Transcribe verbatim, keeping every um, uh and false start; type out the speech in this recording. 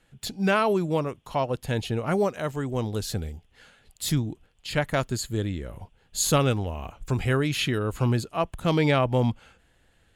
Now we want to call attention. I want everyone listening to check out this video, Son-in-Law, from Harry Shearer, from his upcoming album,